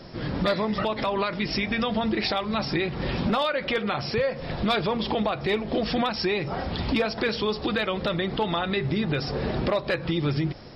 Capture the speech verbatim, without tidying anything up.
Nós vamos botar o larvicida e não vamos deixá-lo nascer. Na hora que ele nascer, nós vamos combatê-lo com fumacê. E as pessoas poderão também tomar medidas protetivas.